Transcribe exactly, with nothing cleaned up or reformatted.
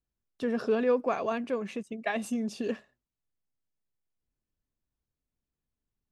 就是河流拐弯这种事情感兴趣。